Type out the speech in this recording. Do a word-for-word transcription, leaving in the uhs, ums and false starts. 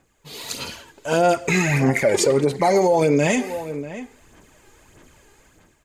Uh, okay, so we'll just bung them all in there.